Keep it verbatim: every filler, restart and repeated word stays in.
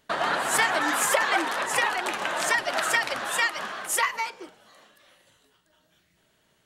Seven, seven, seven, seven, seven, seven, seven.